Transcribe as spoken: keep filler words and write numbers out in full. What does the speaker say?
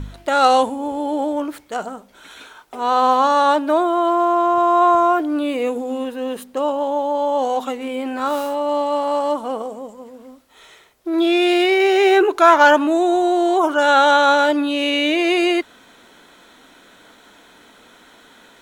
Ulfta anoni uzustochvina nim karmurani